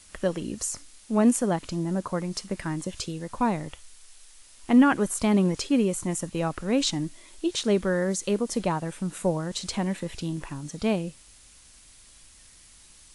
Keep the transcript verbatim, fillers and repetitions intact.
the leaves when selecting them according to the kinds of tea required. And notwithstanding the tediousness of the operation, each laborer is able to gather from four to ten or fifteen pounds a day.